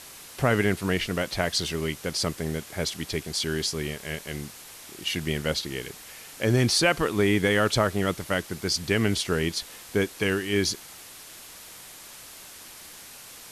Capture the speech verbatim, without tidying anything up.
private information about taxes are leaked, that's something that has to be taken seriously and, and should be investigated. And then separately, they are talking about the fact that this demonstrates that there is